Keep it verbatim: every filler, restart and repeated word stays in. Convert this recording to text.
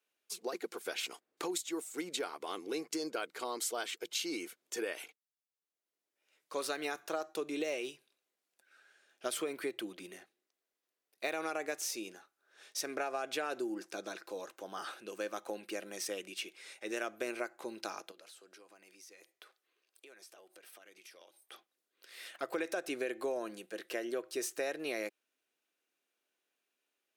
like a professional. Post your free job on linkedin dot com slash achieve today. Cosa mi ha attratto di lei? La sua inquietudine. Era una ragazzina. Sembrava già adulta dal corpo, ma doveva compierne sedici ed era ben raccontato dal suo giovane visetto. Io ne stavo per fare diciotto. A quell'età ti vergogni perché agli occhi esterni hai